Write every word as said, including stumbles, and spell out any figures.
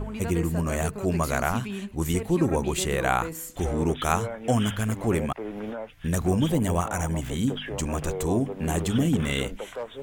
agirira muno ya kumagara guthie kundu gwa gucera kuhuruka ona kana kurima naguo muthenya wa aramithi Jumatatu na Jumaine